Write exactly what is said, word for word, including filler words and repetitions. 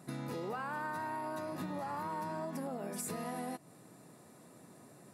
wild, wild horses.